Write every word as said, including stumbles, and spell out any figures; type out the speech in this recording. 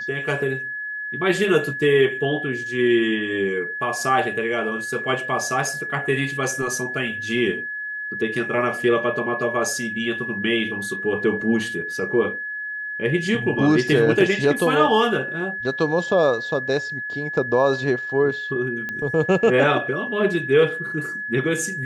Tem a carteira. Imagina tu ter pontos de passagem, tá ligado? Onde você pode passar se tua carteirinha de vacinação tá em dia. Tu tem que entrar na fila pra tomar tua vacininha todo mês, vamos supor, teu booster, sacou? É ridículo, mano. E teve Booster, muita você gente já que foi na tomou, onda. já tomou sua, sua décima quinta dose de reforço? É, é pelo amor de Deus. Negócio